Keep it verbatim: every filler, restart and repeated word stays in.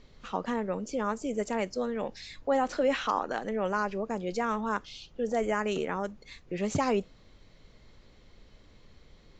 好看的容器，然后自己在家里做那种味道特别好的那种蜡烛。我感觉这样的话，就是在家里，然后比如说下雨